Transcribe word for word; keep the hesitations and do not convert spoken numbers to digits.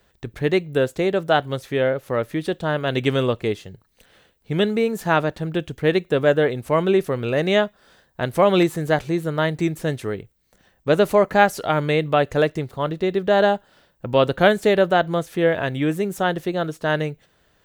to predict the state of the atmosphere for a future time and a given location. Human beings have attempted to predict the weather informally for millennia, and formally since at least the nineteenth century. Weather forecasts are made by collecting quantitative data about the current state of the atmosphere and using scientific understanding